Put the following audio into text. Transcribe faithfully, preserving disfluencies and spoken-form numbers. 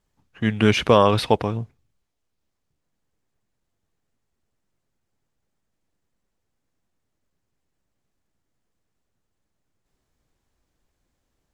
Une, je sais pas, un restaurant par exemple.